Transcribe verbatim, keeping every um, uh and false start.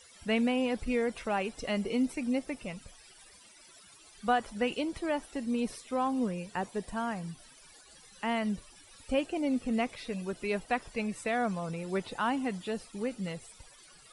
They may appear trite and insignificant, but they interested me strongly at the time, and, taken in connection with the affecting ceremony which I had just witnessed,